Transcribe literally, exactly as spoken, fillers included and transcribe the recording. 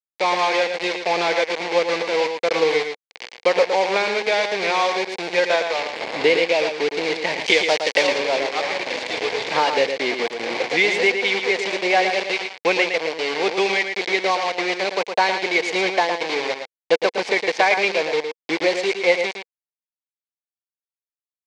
काम आ गया, किसी का फोन आ गया तो वो अटेंड कर लोगे। बट ऑफलाइन में क्या है कि नया और एक सिंसियर टाइप का देने का कोचिंग स्टार्ट किया फर्स्ट अटेम्प्ट होगा। हाँ दस की कोचिंग रील्स देख के यूपीएससी की तैयारी करते वो नहीं करनी चाहिए। वो दो मिनट के लिए तो आप मोटिवेशन कुछ टाइम के लिए सीमित टाइम के लिए होगा, जब तक उसे डिसाइड नहीं कर लो। यूपीएससी ऐसी